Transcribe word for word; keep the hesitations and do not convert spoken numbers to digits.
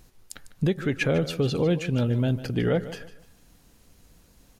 Dick Richards was originally meant to direct.